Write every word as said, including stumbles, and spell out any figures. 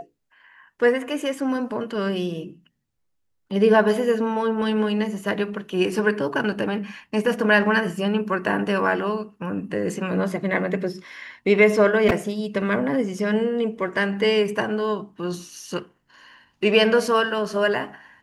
Pues es que sí es un buen punto y, y digo, a veces es muy, muy, muy necesario porque sobre todo cuando también necesitas tomar alguna decisión importante o algo, como te decimos, no sé, finalmente pues vives solo y así, y tomar una decisión importante estando pues so- viviendo solo o sola.